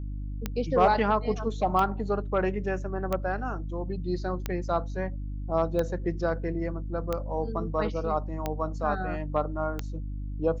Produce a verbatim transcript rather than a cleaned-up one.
क्योंकि बाकी शुरुआत हाँ, में कुछ कुछ हम। सामान की जरूरत पड़ेगी, जैसे मैंने बताया ना, जो भी डिश है उसके हिसाब से। अ, जैसे पिज्जा के लिए मतलब ओपन बर्गर मशीन। आते हैं, ओवन्स आते हाँ। हैं, बर्नर्स, या